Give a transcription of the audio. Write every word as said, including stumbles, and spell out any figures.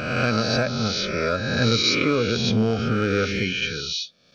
an atmosphere and a few of its more familiar features.